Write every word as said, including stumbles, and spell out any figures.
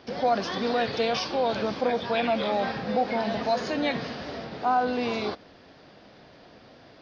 korist. Bilo je teško od prvog poena do bukvalno do poslednjeg, ali